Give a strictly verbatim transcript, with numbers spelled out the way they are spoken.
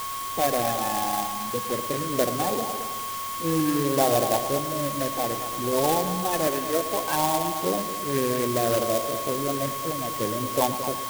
para deportes invernales. Y la verdad que me, me pareció maravilloso, aunque eh, la verdad que soy honesto, en aquel entonces